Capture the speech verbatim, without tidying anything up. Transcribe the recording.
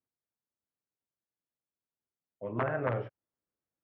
والله أنا